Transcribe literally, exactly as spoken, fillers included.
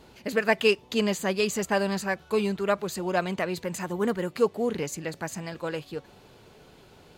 Es verdad que quienes hayáis estado en esa coyuntura, pues seguramente habéis pensado, bueno, pero ¿qué ocurre si les pasa en el colegio?